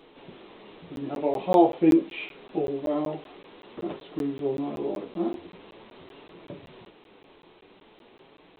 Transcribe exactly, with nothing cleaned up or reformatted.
And you have our half inch ball valve, that screws on there like that.